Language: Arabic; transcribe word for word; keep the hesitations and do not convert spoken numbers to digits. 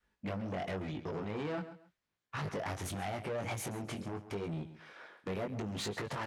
جامدة قوي أغنية. هت... هتسمعيها كده تحس إن أنت في مود تاني. بجد موسيقتها